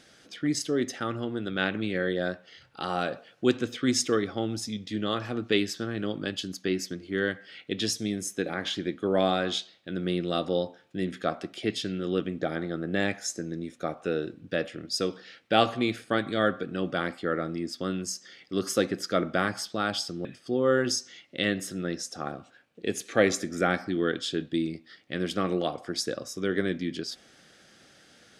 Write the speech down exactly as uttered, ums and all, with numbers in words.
Three-story townhome in the Mattamy area. Uh, with the three-story homes, you do not have a basement. I know it mentions basement here. It just means that actually the garage and the main level, and then you've got the kitchen, the living, dining on the next, and then you've got the bedroom. So balcony, front yard, but no backyard on these ones. It looks like it's got a backsplash, some light floors, and some nice tile. It's priced exactly where it should be, and there's not a lot for sale, so they're going to do just